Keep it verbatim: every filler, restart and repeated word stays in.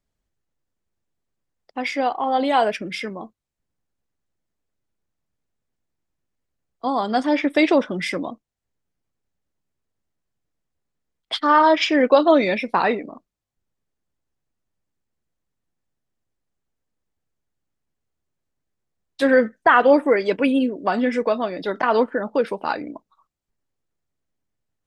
它是澳大利亚的城市吗？哦，那它是非洲城市吗？它是官方语言是法语吗？就是大多数人也不一定完全是官方语言，就是大多数人会说法语吗？